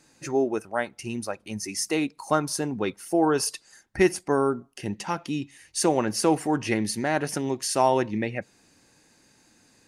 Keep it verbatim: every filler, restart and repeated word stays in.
with ranked teams like N C State, Clemson, Wake Forest, Pittsburgh, Kentucky, so on and so forth. James Madison looks solid. You may have